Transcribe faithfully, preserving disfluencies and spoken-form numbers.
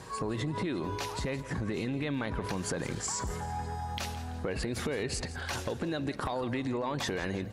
Solution two. Check the in-game microphone settings. First things first, open up the Call of Duty launcher and hit